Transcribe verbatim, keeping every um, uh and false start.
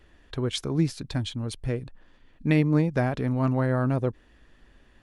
to which the least attention was paid, namely that, in one way or another,